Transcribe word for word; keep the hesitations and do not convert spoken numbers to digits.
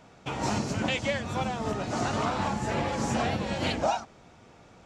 Hey, Garrett, slow down a little bit.